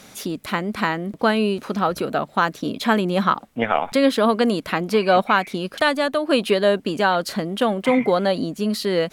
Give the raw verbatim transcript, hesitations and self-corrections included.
一起谈谈关于葡萄酒的话题。查理你好。你好。这个时候跟你谈这个话题，大家都会觉得比较沉重。中国呢已经是